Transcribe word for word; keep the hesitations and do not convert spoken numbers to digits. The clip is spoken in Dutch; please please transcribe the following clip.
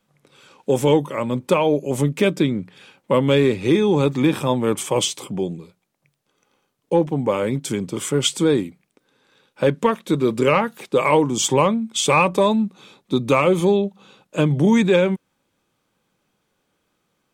Of ook aan een touw of een ketting, waarmee heel het lichaam werd vastgebonden. Openbaring twintig vers twee. Hij pakte de draak, de oude slang, Satan, de duivel, en boeide hem